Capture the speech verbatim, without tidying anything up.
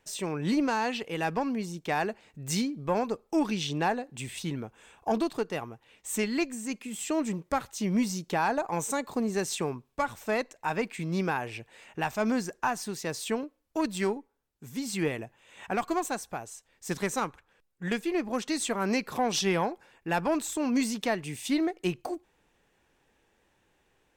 l'image et la bande musicale, dit bande originale du film. En d'autres termes, c'est l'exécution d'une partie musicale en synchronisation parfaite avec une image, la fameuse association audio-visuelle. Alors comment ça se passe ? C'est très simple. Le film est projeté sur un écran géant, la bande-son musicale du film est coupée